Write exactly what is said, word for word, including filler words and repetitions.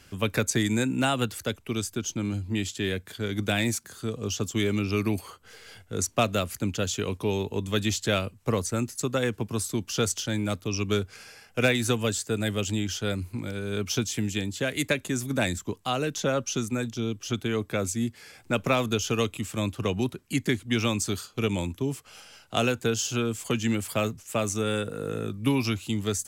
wakacyjny. Nawet w tak turystycznym mieście jak Gdańsk szacujemy, że ruch spada w tym czasie około o dwadzieścia procent, co daje po prostu przestrzeń na to, żeby realizować te najważniejsze e, przedsięwzięcia i tak jest w Gdańsku. Ale trzeba przyznać, że przy tej okazji naprawdę szeroki front robót i tych bieżących remontów, ale też wchodzimy w, ha- w fazę e, dużych inwestycji